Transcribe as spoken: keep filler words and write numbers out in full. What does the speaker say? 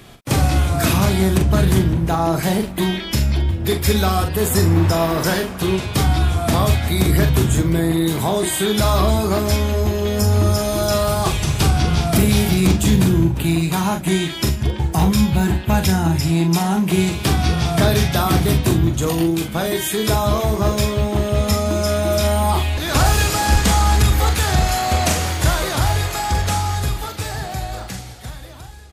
घायल परिंदा है तू, दिखला दे जिंदा है तू, बाकी है तुझ में हौसला। तेरी जुनू के आगे अंबर पनाहे मांगे, कर डाले तू जो फैसला।